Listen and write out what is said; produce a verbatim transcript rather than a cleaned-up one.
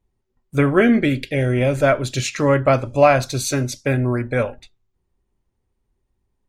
The Ruimbeek area that was destroyed by the blast has since been rebuilt.